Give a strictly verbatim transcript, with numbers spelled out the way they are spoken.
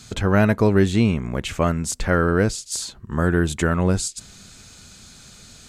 A tyrannical regime which funds terrorists, murders journalists,